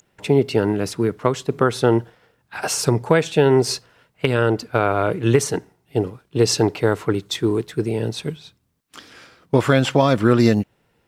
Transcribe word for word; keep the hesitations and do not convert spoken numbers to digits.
opportunity unless we approach the person, ask some questions, and uh, listen, you know, listen carefully to to the answers. Well, Francois, I've really enjoyed